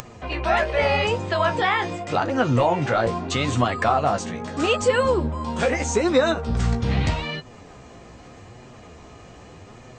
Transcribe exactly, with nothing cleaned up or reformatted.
Happy birthday! So what plans? Planning a long drive. Changed my car last week. Me too! Hey, same here.